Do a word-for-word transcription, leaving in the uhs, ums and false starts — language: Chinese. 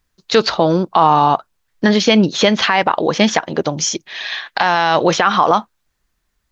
就从啊、呃那就先你先猜吧，我先想一个东西。呃，我想好了。